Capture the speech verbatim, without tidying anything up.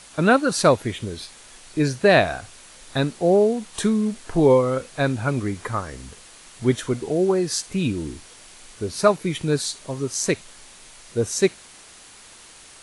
Another selfishness is there, an all too poor and hungry kind, which would always steal, the selfishness of the sick, the sick